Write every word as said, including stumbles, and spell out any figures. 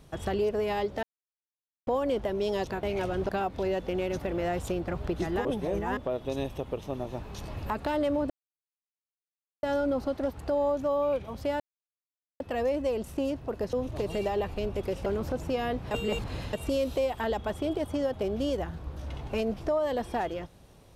A salir de alta, pone también acá en abandono, pueda tener enfermedades intrahospitalarias. Para tener esta persona acá. Acá le hemos dado nosotros todo, o sea, a través del S I D, porque es un que se da a la gente que es sono social. La paciente, a la paciente ha sido atendida en todas las áreas.